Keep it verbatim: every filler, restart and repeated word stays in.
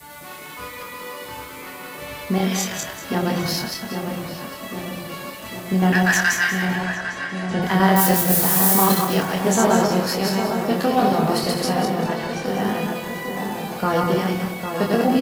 Mest jag var just, mina den äärettömyyttä malttia ja salaisuuksia, jotka luonnon pystyy säilymään kaikille,